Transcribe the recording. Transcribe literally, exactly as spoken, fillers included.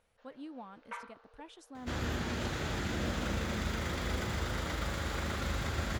What you want is to get the precious Lamborghini